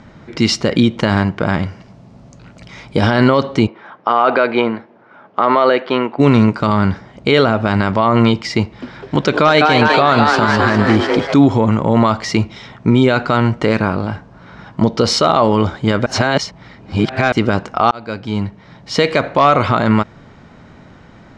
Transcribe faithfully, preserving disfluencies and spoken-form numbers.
Egyptistä itään päin. Ja hän otti Agagin, Amalekin kuninkaan, elävänä vangiksi, mutta kaiken kansan hän vihki tuhon omaksi miakan terällä. Mutta Saul ja väsäs hihättivät Agagin sekä parhaimmat